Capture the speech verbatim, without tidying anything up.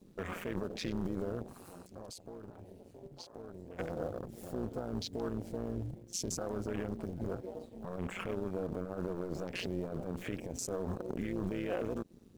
their favorite team be there. Uh, sporting, sporting, uh, full-time sporting fan since I was a young kid. Yeah. I'm sure that Bernardo lives actually at Benfica, so you'll be a little